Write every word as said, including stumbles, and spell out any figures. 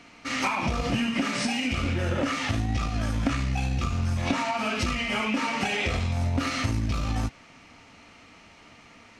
I hope you can see, little girl, how the jingle monkey